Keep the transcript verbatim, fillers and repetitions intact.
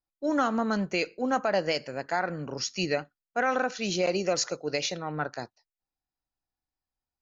Un home manté una paradeta de carn rostida per al refrigeri dels que acudeixen al mercat.